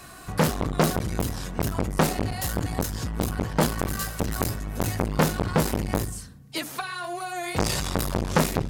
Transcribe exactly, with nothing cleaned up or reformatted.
If I were